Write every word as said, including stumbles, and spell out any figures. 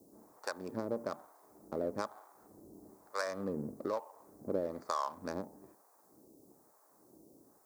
จะมีค่าเท่ากับอะไรครับแรงหนึ่งลบแรงสองนะฮะ